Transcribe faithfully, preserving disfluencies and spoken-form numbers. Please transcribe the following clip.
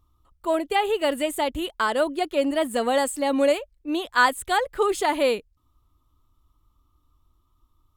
कोणत्याही गरजेसाठी आरोग्य केंद्र जवळ असल्यामुळे मी आजकाल खुश आहे.